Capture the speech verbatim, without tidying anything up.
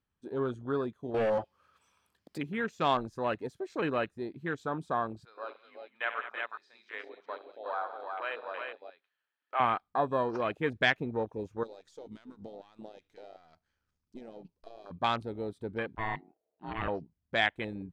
it was really cool to hear songs like, especially like to hear some songs that like you like never never C J would like pull out or play like, like uh although like his backing vocals were like so memorable on like uh you know uh Bonzo Goes to Bit, you know, back in